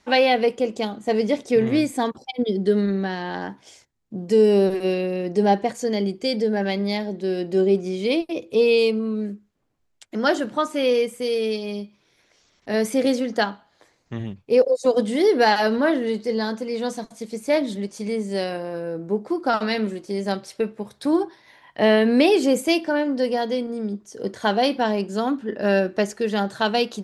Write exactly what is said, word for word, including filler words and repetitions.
travailler avec quelqu'un. Ça veut dire que lui, il Hmm. s'imprègne de ma, de, de ma personnalité, de ma manière de, de rédiger. Et, hum, et moi, je prends ces, ces, euh, ces résultats. Mhm. Et aujourd'hui, bah, moi, je- l'intelligence artificielle, je l'utilise euh, beaucoup quand même. Je l'utilise un petit peu pour tout. Euh, mais j'essaie quand même de garder une limite. Au travail, par exemple, euh, parce que j'ai un travail qui